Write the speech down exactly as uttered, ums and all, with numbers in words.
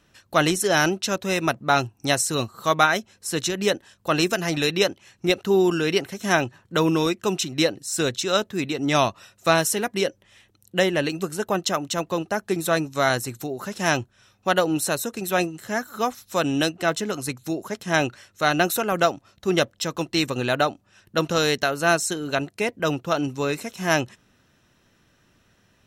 quản lý dự án cho thuê mặt bằng, nhà xưởng, kho bãi, sửa chữa điện, quản lý vận hành lưới điện, nghiệm thu lưới điện khách hàng, đấu nối công trình điện, sửa chữa thủy điện nhỏ và xây lắp điện. Đây là lĩnh vực rất quan trọng trong công tác kinh doanh và dịch vụ khách hàng. Hoạt động sản xuất kinh doanh khác góp phần nâng cao chất lượng dịch vụ khách hàng và năng suất lao động, thu nhập cho công ty và người lao động, đồng thời tạo ra sự gắn kết đồng thuận với khách hàng